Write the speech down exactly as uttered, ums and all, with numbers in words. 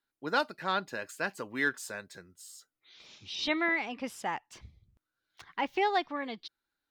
Without the context, that's a weird sentence. Shimmer and cassette. I feel like we're in a